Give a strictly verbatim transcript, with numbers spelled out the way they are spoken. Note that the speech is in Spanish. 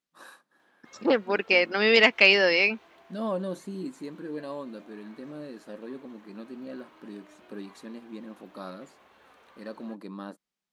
Porque no me hubieras caído bien. No, no, sí, siempre buena onda, pero el tema de desarrollo como que no tenía las proyec- proyecciones bien enfocadas. Era como que más